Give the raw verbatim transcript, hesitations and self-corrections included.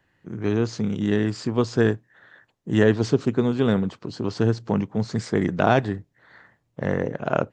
Veja assim, e aí se você e aí você fica no dilema, tipo, se você responde com sinceridade,